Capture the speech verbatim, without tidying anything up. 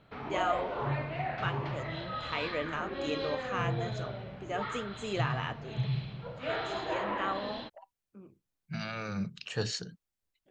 比较帮人抬人，然后叠罗汉那种比较竞技啦啦队的，就有体验到哦。嗯，嗯，确实。